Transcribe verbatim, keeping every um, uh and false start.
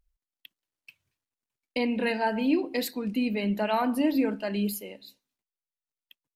En regadiu es cultiven taronges i hortalisses.